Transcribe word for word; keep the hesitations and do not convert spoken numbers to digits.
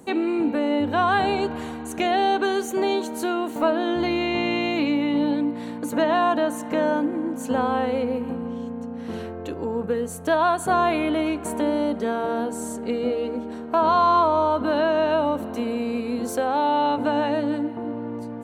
bereit, es gäbe es nicht zu verlieren, es wäre das ganz leicht. Du bist das Heiligste, das ich habe auf dieser Welt.